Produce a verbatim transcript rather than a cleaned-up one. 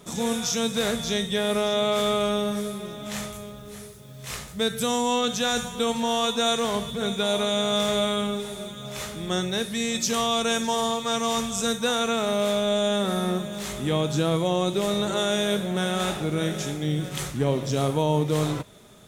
خون شده جگرم به تو و جد و مادر و پدرم، من بیچاره مامران زدرم. یا جواد الائمه ادرکنی یا جواد